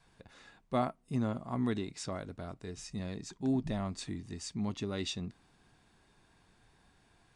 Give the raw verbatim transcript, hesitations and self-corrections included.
But, you know, I'm really excited about this. You know, it's all down to this modulation.